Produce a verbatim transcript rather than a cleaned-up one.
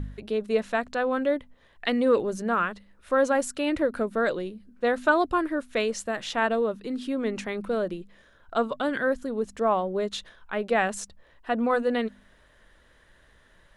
It gave the effect, I wondered. I knew it was not, for as I scanned her covertly, there fell upon her face that shadow of inhuman tranquility, of unearthly withdrawal which, I guessed, had more than any